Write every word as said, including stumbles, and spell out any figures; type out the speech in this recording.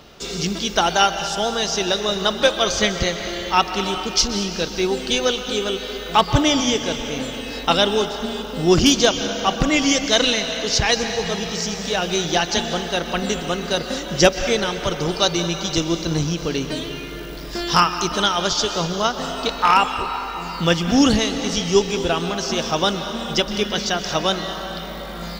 जिनकी तादाद सौ में से लगभग नब्बे परसेंट है, आपके लिए कुछ नहीं करते, वो केवल केवल अपने लिए करते हैं। अगर वो वही जब अपने लिए कर लें तो शायद उनको कभी किसी के आगे याचक बनकर, पंडित बनकर जप के नाम पर धोखा देने की जरूरत नहीं पड़ेगी। हाँ, इतना अवश्य कहूँगा कि आप मजबूर हैं किसी योग्य ब्राह्मण से हवन, जप के पश्चात हवन